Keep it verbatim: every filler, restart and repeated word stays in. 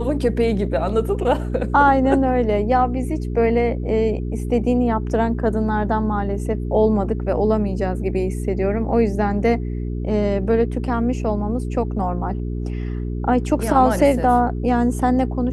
Pavlov'un köpeği gibi, anladın mı? Aynen öyle. Ya biz hiç böyle e, istediğini yaptıran kadınlardan maalesef olmadık ve olamayacağız gibi hissediyorum. O yüzden de e, böyle tükenmiş olmamız çok normal. Ay çok Ya sağ ol maalesef. Sevda. Yani seninle konuş